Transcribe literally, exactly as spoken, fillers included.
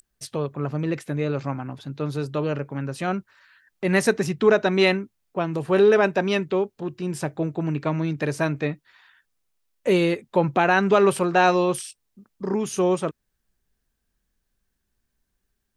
todo, con la familia extendida de los Romanovs. Entonces, doble recomendación. En esa tesitura también, cuando fue el levantamiento, Putin sacó un comunicado muy interesante eh, comparando a los soldados rusos, a